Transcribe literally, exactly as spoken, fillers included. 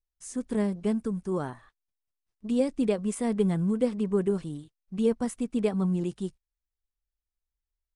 Sutra gantung tua. Dia tidak bisa dengan mudah dibodohi, dia pasti tidak memiliki